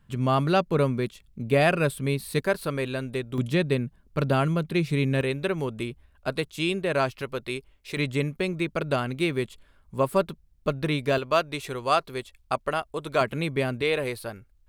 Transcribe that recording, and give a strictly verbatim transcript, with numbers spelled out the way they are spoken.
ਜਮਾਮਲਾਪੁਰਮ ਵਿੱਚ ਗ਼ੈਰ ਰਸਮੀ ਸਿਖਰ ਸੰਮੇਲਨ ਦੇ ਦੂਜੇ ਦਿਨ ਪ੍ਰਧਾਨ ਮੰਤਰੀ ਸ਼੍ਰੀ ਨਰੇਂਦਰ ਮੋਦੀ ਅਤੇ ਚੀਨ ਦੇ ਰਾਸ਼ਟਰਪਤੀ ਸ਼੍ਰੀ ਜਿਨਪਿੰਗ ਦੀ ਪ੍ਰਧਾਨਗੀ ਵਿੱਚ ਵਫ਼ਦ ਪੱਧਰੀ ਗੱਲਬਾਤ ਦੀ ਸ਼ੁਰੂਆਤ ਵਿੱਚ ਆਪਣਾ ਉਦਘਾਟਨੀ ਬਿਆਨ ਦੇ ਰਹੇ ਸਨ।